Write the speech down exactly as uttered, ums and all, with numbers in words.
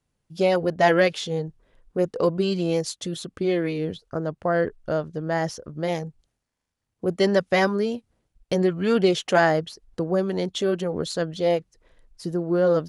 began with direction, with obedience to superiors on the part of the mass of men. Within the family, in the rudest tribes, the women and children were subject to the will of